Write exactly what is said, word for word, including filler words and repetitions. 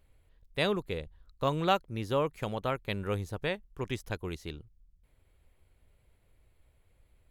তেওঁলোকে কংলাক নিজৰ ক্ষমতাৰ কেন্দ্ৰ হিচাপে প্ৰতিষ্ঠা কৰিছিল।